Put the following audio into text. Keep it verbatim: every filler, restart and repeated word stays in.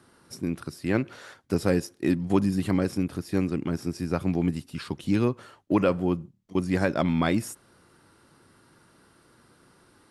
interessieren. Das heißt, wo die sich am meisten interessieren, sind meistens die Sachen, womit ich die schockiere oder wo, wo sie halt am meisten